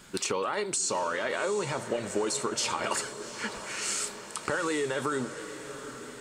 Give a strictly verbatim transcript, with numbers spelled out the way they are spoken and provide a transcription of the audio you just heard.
the children. I am sorry, I, I only have one voice for a child. Apparently in every